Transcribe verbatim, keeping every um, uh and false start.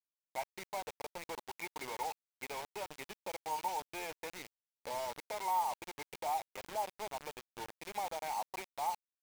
கண்டிப்பா இந்த பிரச்சனைக்கு ஒரு முற்றுப்புள்ளி வரும். இதை வந்து அதுக்கு எதிர்த்தரப்பவனும் வந்து சரி விட்டுறலாம் அப்படின்னு விட்டுட்டா எல்லாருக்குமே நல்லது. ஒரு சினிமா தானே அப்படின்னா